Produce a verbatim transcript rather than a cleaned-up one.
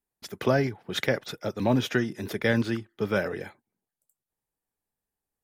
The play was kept at the monastery in Tegernsee, Bavaria.